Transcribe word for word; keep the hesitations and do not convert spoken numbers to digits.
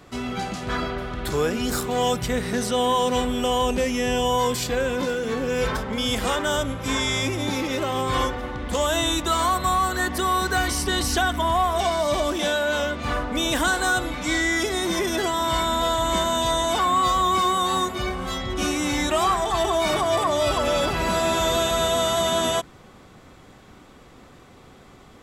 تو ای خاک هزاران لاله عاشق میهنم ایران، تو ای دامان تو دشت شقایق میهنم ایران ایران.